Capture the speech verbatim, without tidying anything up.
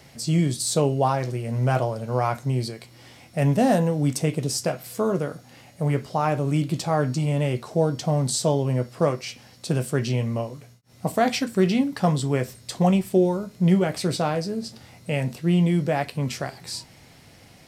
It's used so widely in metal and in rock music. And then we take it a step further and we apply the lead guitar D N A chord tone soloing approach to the Phrygian mode. A Fractured Phrygian comes with twenty-four new exercises and three new backing tracks.